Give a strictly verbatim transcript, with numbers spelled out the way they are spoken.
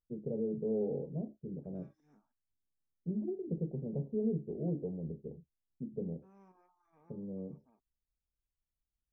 に比べると、なんていうのかな。日本人って結構その学生を見る人多いと思うんですよ。言っても。そのね、